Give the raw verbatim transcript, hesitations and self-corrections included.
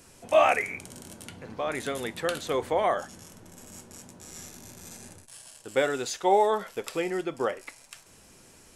Body! And bodies only turn so far. The better the score, the cleaner the brake.